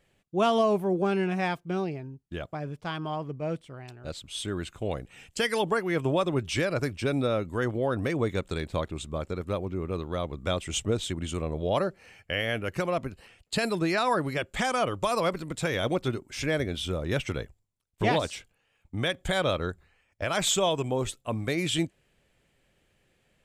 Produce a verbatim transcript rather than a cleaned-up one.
well over one and a half million yep. by the time all the boats are entered. That's some serious coin. Take a little break. We have the weather with Jen. I think Jen uh, Gray Warren may wake up today and talk to us about that. If not, we'll do another round with Bouncer Smith, see what he's doing on the water. And uh, coming up at ten till the hour, we got Pat Utter. By the way, I meant to tell you, I went to Shenanigans uh, yesterday for yes. lunch. Met Pat Utter, and I saw the most amazing